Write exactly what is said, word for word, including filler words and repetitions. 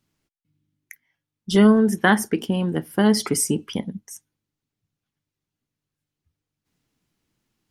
Jones thus became the first recipient.